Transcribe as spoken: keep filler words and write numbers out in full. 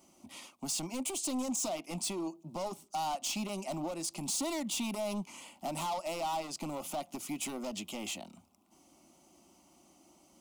with some interesting insight into both uh, cheating and what is considered cheating and how A I is going to affect the future of education.